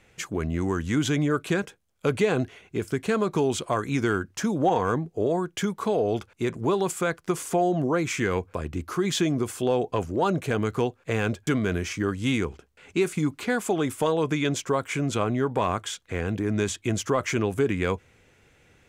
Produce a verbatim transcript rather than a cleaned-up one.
when you are using your kit? Again, if the chemicals are either too warm or too cold, it will affect the foam ratio by decreasing the flow of one chemical and diminish your yield. If you carefully follow the instructions on your box and in this instructional video,